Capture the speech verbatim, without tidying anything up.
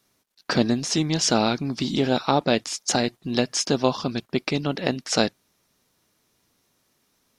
Können Sie mir sagen, wie Ihre Arbeitszeiten letzte Woche mit Beginn und Endzeit